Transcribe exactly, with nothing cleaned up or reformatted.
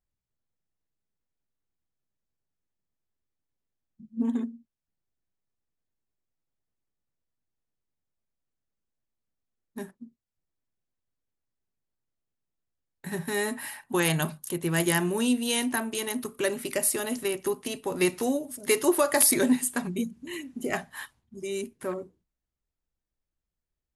Ajá. Bueno, que te vaya muy bien también en tus planificaciones de tu tipo, de tu, de tus vacaciones también. Ya, listo.